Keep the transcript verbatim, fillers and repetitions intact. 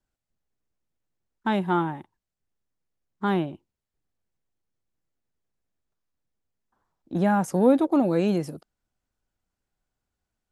はいはい。はい。いやー、そういうところがいいですよ。